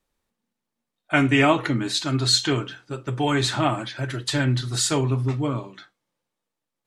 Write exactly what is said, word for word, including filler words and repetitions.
And the alchemist understood that the boy's heart had returned to the soul of the world.